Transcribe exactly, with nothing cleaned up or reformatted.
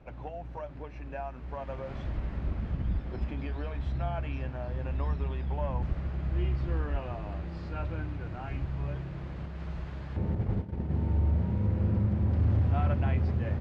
A cold front pushing down in front of us, which can get really snotty in a, in a northerly blow. These are uh, seven to nine foot. Not a nice day.